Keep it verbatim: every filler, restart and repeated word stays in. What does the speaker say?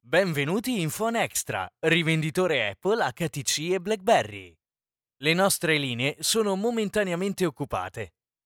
Benvenuti in Phone Extra, rivenditore Apple, H T C e BlackBerry. Le nostre linee sono momentaneamente occupate.